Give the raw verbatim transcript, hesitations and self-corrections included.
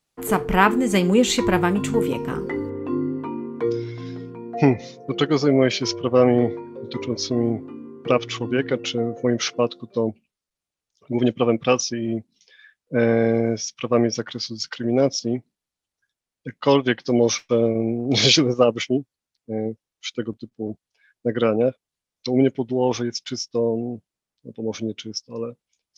Radca prawny, zajmujesz się prawami człowieka. Hmm, dlaczego zajmuję się sprawami dotyczącymi praw człowieka, czy w moim przypadku to głównie prawem pracy i e, sprawami z zakresu dyskryminacji? Jakkolwiek to może źle zabrzmi e, przy tego typu nagraniach, to u mnie podłoże jest czysto, no to może nie czysto, ale